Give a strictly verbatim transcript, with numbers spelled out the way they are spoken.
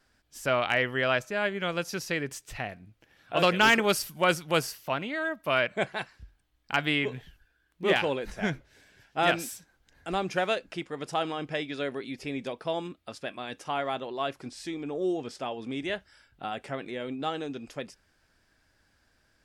So I realized, yeah, you know, let's just say it's ten. Although okay, nine we'll... was, was, was funnier, but I mean, we'll, we'll yeah. call it ten. Um, yes. And I'm Trevor, keeper of a timeline pages over at utini dot com. I've spent my entire adult life consuming all the Star Wars media. I uh, currently own nine hundred twenty